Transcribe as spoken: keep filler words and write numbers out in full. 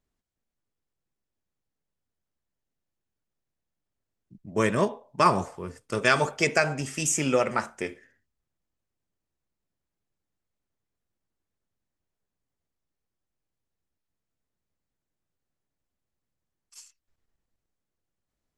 Bueno, vamos, pues. Entonces, veamos qué tan difícil lo armaste.